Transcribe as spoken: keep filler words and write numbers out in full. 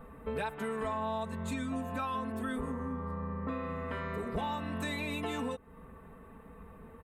After all that you've gone through, the one thing you hope